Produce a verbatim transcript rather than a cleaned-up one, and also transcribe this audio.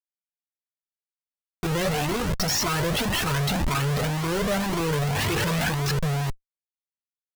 They decided to try to find a mobile room because